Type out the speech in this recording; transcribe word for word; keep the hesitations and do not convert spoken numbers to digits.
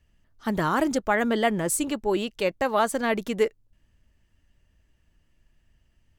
அந்த ஆரஞ்சு பழமெல்லாம் நசுங்கி போயி கெட்ட வாசனை அடிக்குது.